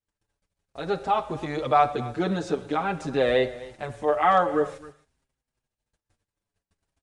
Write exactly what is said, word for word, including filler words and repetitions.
I'd like to talk with you about the goodness of God today, and for our ref-